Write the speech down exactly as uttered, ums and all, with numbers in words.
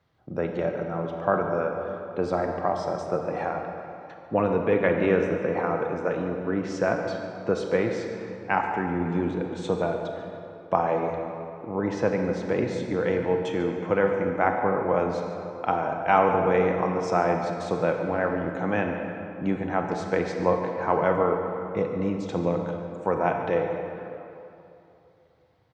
they get, and that was part of the design process that they had. One of the big ideas that they have is that you reset the space after you use it, so that by resetting the space, you're able to put everything back where it was, uh, out of the way on the sides, so that whenever you come in, you can have the space look however it needs to look for that day.